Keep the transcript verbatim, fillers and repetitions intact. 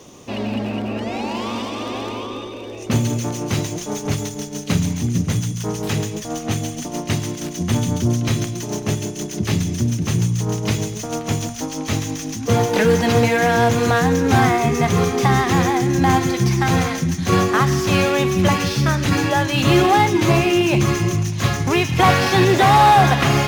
Through the mirror of my mind, time after time, I see reflections of you and me, reflections of